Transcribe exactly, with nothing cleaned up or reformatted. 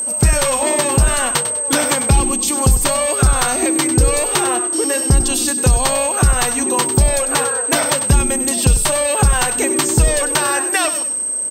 Still hold high, living by what you was so high, heavy low high. When that's not your shit, the whole high, you gon' fold high. Never diamond is your soul high, can't be so high, never.